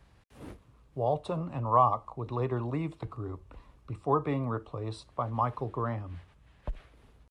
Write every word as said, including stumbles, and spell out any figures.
Walton and Rock would later leave the group before being replaced by Michael Graham.